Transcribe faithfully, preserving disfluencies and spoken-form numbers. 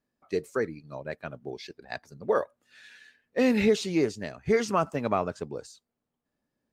Dead Freddy and all that kind of bullshit that happens in the world. And here she is now. Here's my thing about Alexa Bliss.